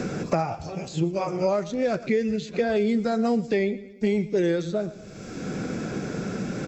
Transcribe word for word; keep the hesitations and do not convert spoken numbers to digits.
Tá, o pacote é aqueles que ainda não têm empresa